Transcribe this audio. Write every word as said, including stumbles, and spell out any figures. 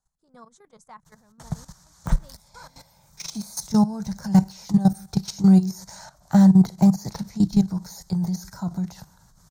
He knows you're just after her money, and she makes fun. She stored a collection of dictionaries and encyclopedia books in this cupboard.